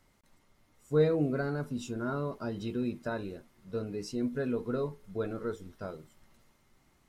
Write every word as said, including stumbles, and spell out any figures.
Fue un gran aficionado al Giro de Italia, donde siempre logró buenos resultados.